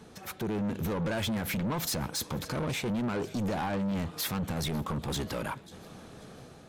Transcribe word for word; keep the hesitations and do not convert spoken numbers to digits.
w którym wyobraźnia filmowca spotkała się niemal idealnie z fantazją kompozytora.